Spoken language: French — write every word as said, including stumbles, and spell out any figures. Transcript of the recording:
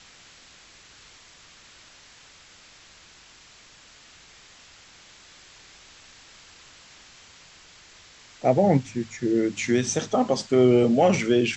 Ah bon, tu, tu, tu es certain parce que moi, je vais, je